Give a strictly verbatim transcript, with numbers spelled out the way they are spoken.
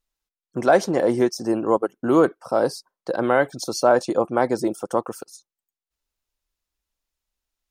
Im gleichen Jahr erhielt sie den Robert-Lewitt-Preis der American Society of Magazine Photographers.